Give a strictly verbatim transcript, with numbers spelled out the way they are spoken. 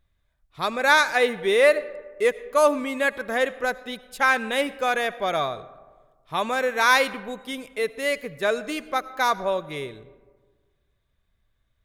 हमरा एहि बेर एकहुँ मिनट धरि प्रतीक्षा नहि करय पड़ल। हमर राइड बुकिंग एतेक जल्दी पक्का भऽ गेल!